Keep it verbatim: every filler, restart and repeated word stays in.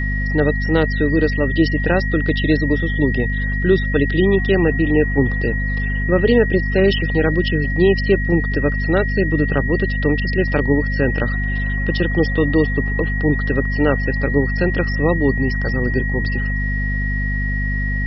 на вакцинацию выросла в десять раз только через госуслуги, плюс в поликлинике мобильные пункты. Во время предстоящих нерабочих дней все пункты вакцинации будут работать, в том числе в торговых центрах. Подчеркну, что доступ в пункты вакцинации в торговых центрах свободный, сказал Игорь Кобзев.